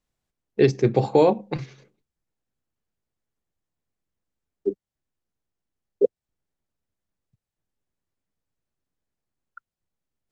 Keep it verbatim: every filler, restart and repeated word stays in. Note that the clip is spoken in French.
Et c'était pourquoi?